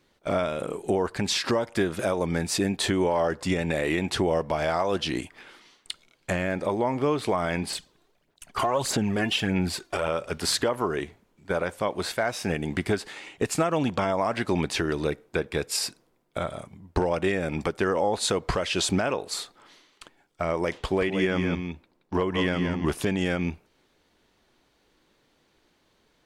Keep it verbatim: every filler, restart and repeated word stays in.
uh, or constructive elements into our D N A, into our biology. And along those lines, Carlson mentions uh, a discovery that I thought was fascinating, because it's not only biological material that, that gets uh, brought in, but there are also precious metals uh, like palladium, palladium rhodium, rhodium, ruthenium.